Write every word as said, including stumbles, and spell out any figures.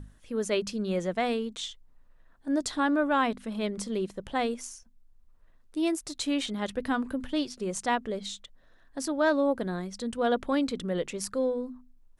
He was eighteen years of age, and the time arrived for him to leave the place. The institution had become completely established as a well-organised and well-appointed military school.